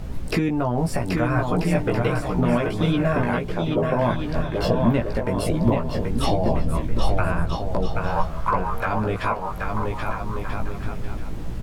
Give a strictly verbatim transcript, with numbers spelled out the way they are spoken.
คือน้องแซนดราคนนี้เป็นเด็กน้อยที่น่ารักครับแล้วก็ผมเนี่ยจะเป็นสีบอลจะเป็นคอตาตาตามเลยครับตามเลยครับตามเลยครับ